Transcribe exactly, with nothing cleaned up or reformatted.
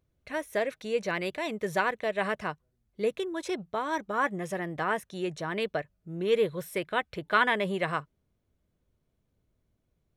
सर्व किए जाने का इंतज़ार कर रहा था, लेकिन मुझे बार बार नज़रअंदाज़ किए जाने पर मेरे गुस्से का ठिकाना नहीं रहा।